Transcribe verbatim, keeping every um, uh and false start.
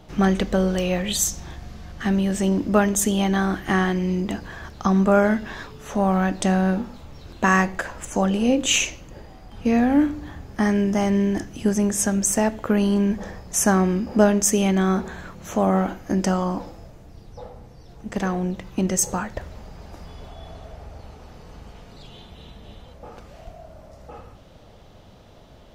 multiple layers. I'm using burnt sienna and umber for the back foliage here, and then using some sap green, some burnt sienna for the ground in this part.